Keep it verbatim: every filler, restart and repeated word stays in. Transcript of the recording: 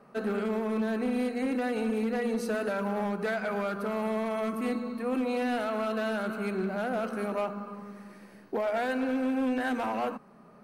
تدعونني إليه ليس له دعوة في الدنيا ولا في الآخرة وأن مرد